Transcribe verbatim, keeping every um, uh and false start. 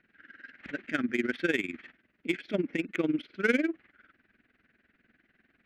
that can be received. If something comes through,